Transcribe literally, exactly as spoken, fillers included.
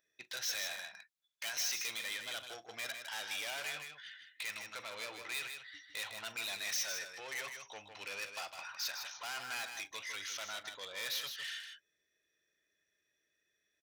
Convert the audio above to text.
O sea, casi que mira, yo me la puedo comer a diario, que nunca me voy a aburrir. Es una milanesa de pollo con puré de papa. O sea, fanático, soy fanático de eso.